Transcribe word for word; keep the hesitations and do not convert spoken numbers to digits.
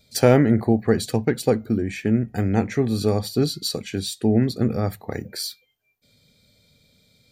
The term incorporates topics like pollution and natural disasters such as storms and earthquakes.